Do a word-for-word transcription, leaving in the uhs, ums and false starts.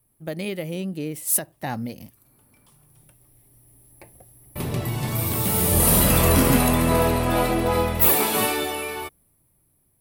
बने रहेंगे सत्ता में।